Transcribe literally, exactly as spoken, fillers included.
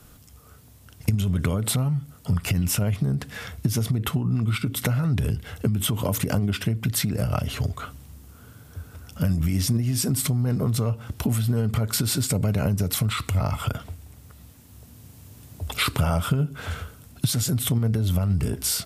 Ebenso bedeutsam und kennzeichnend ist das methodengestützte Handeln in Bezug auf die angestrebte Zielerreichung. Ein wesentliches Instrument unserer professionellen Praxis ist dabei der Einsatz von Sprache. Sprache ist das Instrument des Wandels.